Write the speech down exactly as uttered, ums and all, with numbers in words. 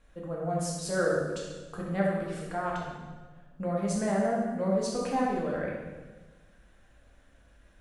that when once observed could never be forgotten, nor his manner, nor his vocabulary.